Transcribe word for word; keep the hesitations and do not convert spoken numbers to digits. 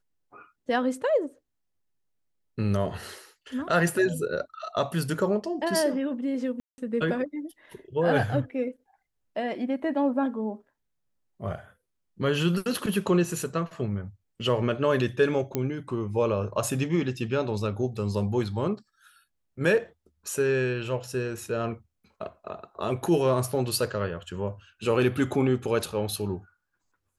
C'est Harry Styles? Non. Non? Harry Styles euh, a plus de quarante ans, tu Ah, sais? j'ai oublié, j'ai oublié ce Ah, détail. ouais, Ah, ok. Euh, il était dans un groupe. ouais. Moi, je doute que tu connaissais cette info même. Genre maintenant, il est tellement connu que voilà. À ses débuts, il était bien dans un groupe, dans un boys band, mais c'est genre c'est c'est un, un un court instant de sa carrière, tu vois. Genre, il est plus connu pour être en solo.